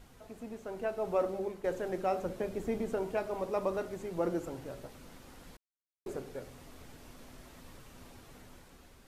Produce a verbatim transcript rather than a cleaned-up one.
किसी भी संख्या का वर्गमूल कैसे निकाल सकते हैं? किसी भी संख्या का मतलब अगर किसी वर्ग संख्या का सकते हैं